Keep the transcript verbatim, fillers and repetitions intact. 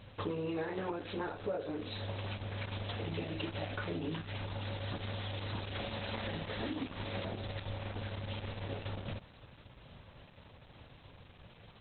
clean. I know it's not pleasant. You gotta get that clean. Okay.